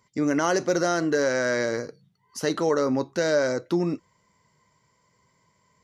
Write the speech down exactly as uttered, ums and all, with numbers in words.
இவங்க நாலு பேர் தான் இந்த சைக்கோவோட மொத்த தூண்.